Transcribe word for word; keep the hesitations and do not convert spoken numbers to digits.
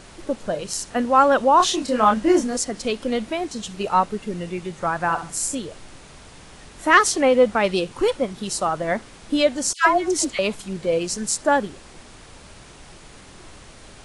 the place, and while at Washington on business had taken advantage of the opportunity to drive out and see it. Fascinated by the equipment he saw there, he had decided to stay a few days and study it.